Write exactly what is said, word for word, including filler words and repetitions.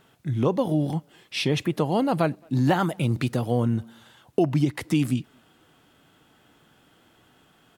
לא ברור שיש פתרון, אבל למה אין פתרון אובייקטיבי?